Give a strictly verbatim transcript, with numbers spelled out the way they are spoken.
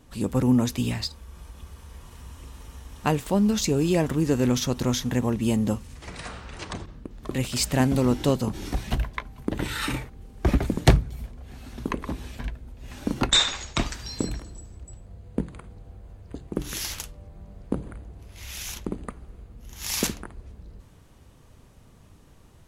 por unos días. Al fondo se oía el ruido de los otros revolviendo, registrándolo todo.